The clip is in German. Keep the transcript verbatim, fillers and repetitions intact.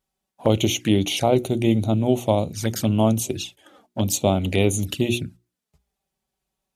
Heute spielt Schalke gegen Hannover sechsundneunzig, und zwar in Gelsenkirchen.